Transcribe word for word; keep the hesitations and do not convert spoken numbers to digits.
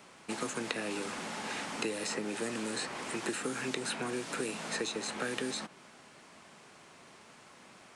of Ontario. They are semi-venomous and prefer hunting smaller prey such as spiders,